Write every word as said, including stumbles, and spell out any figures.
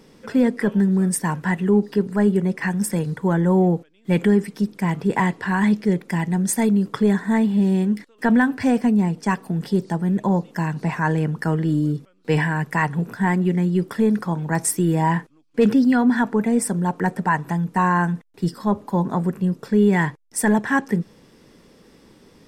เคลียร์เกือบ หนึ่งหมื่นสามพัน ลูกเก็บไว้อยู่ในคลังแสงทั่วโลกและด้วยวิกฤตการณ์ที่อาจพาให้เกิดการนําใช้นิวเคลียร์ให้แฮงกำลังแพร่ขยายจากของเขตตะวันออกกลางไปหาแหลมเกาหลีไปหาการหุกหานอยู่ในยูเครนของรัสเซียเป็นที่ยอมรับบ่ได้สําหรับรัฐบาลต่างๆที่ครอบครองอาวุธนิวเคลียร์สารภาพถึง